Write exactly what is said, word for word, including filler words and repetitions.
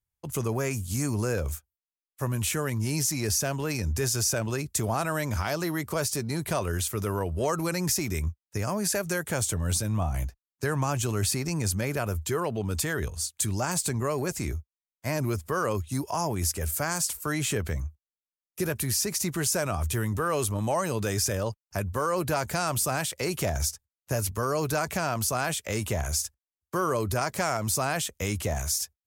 for the way you live. From ensuring easy assembly and disassembly to honoring highly requested new colors for their award-winning seating, they always have their customers in mind. Their modular seating is made out of durable materials to last and grow with you. And with Burrow, you always get fast, free shipping. Get up to sixty percent off during Burrow's Memorial Day sale at burrow.com slash ACAST. That's burrow.com slash ACAST. burrow.com slash ACAST.